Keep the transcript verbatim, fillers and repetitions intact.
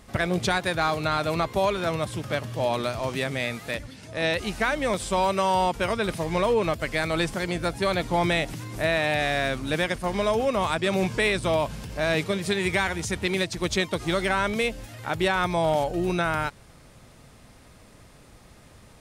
preannunciate da una, da una pole e da una super pole ovviamente. Eh, I camion sono però delle Formula uno perché hanno l'estremizzazione come eh, le vere Formula uno, abbiamo un peso eh, in condizioni di gara di settemilacinquecento chilogrammi, abbiamo una